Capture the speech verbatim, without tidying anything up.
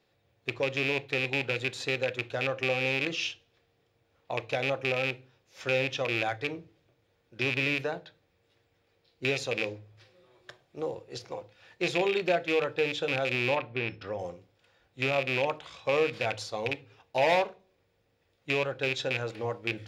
Because you know Telugu, does it say that you cannot learn English or cannot learn French or Latin? Do you believe that? Yes or no? No, it's not. It's only that your attention has not been drawn. You have not heard that sound, or your attention has not been